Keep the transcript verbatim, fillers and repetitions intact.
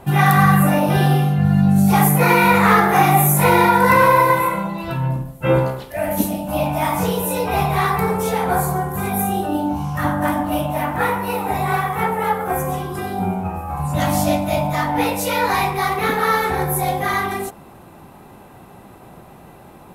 Peče léta na Vánoce, Vánoce.